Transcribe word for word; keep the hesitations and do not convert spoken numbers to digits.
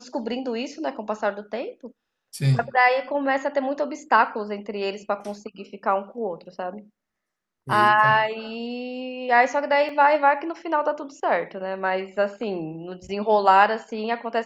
descobrindo isso, né, com o passar do tempo. Só que Sim. daí começa a ter muitos obstáculos entre eles pra conseguir ficar um com o outro, sabe? Eita. Aí, aí só que daí vai, vai que no final dá tudo certo, né? Mas assim, no desenrolar assim, acontece